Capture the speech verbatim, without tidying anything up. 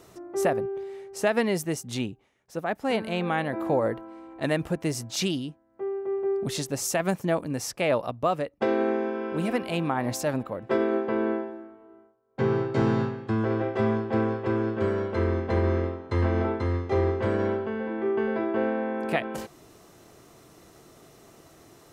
seven. seven is this G. So if I play an A minor chord and then put this G, which is the seventh note in the scale, above it, we have an A minor seventh chord. Okay.